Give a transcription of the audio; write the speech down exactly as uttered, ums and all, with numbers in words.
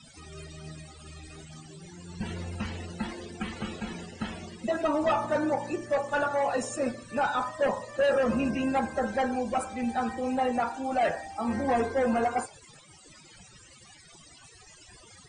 Dan mahawakan mo ito, kala ko ay safe na ako, pero hindi nagtagal mo bas din ang tunay na kulay. Ang buhay ko malakas.